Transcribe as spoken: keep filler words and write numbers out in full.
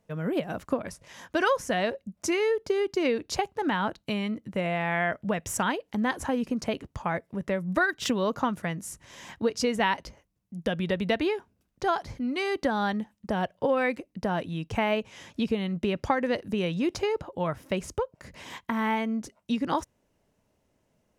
Yo Maria, of course. But also, do, do, do check them out in their website. And that's how you can take part with their virtual conference, which is at w w w dot new dawn dot org dot u k. You can be a part of it via YouTube or Facebook. And you can also